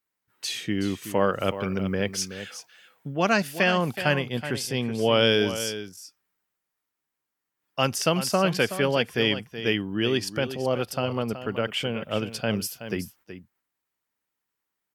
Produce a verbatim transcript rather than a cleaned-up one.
too far up far in the up mix. In the mix. What I found, found kind of interesting, interesting was, was on some on songs, some I feel like I feel they like they, they really they spent really a lot of time on the production. Other times, other times they they